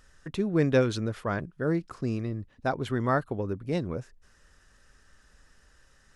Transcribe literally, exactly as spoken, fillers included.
There were two windows in the front, very clean, and that was remarkable to begin with.